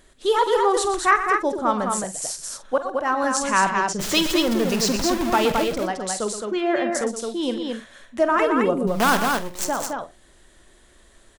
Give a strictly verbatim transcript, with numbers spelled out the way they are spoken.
He had the most practical common sense, well-balanced habits of thinking and living, supported by an intellect so clear and so keen that I knew of none itself.